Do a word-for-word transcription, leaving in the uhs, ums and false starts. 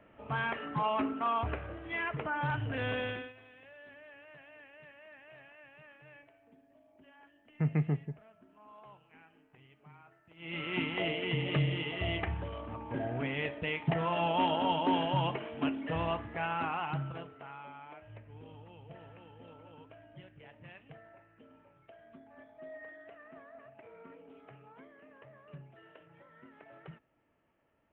Man ono nyatane tresno nganti mati kowe tega medhot katresanku yo diaden